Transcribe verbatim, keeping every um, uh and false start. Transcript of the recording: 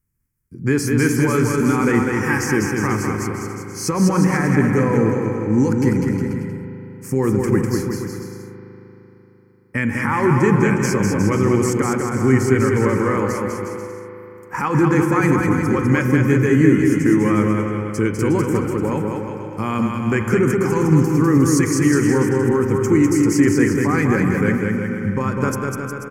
This, this, this was not a passive process. Someone had to go looking for the tweets. And how did that someone, whether it was Scott Gleason or whoever else, how did they find the tweets? What method did they use to, uh, to, to look for them? Well, um, they could have combed through six years worth, worth of tweets to see if they could find anything, but that's, that's, that's